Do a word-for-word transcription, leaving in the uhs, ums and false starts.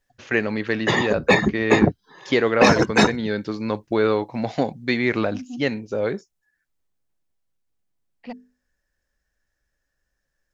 freno mi felicidad porque quiero grabar el contenido, entonces no puedo como vivirla al Ujú. cien, ¿sabes?